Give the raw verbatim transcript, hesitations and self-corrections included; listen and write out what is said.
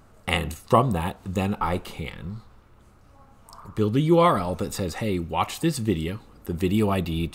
And from that, then I can build a U R L that says, hey, watch this video. The video I D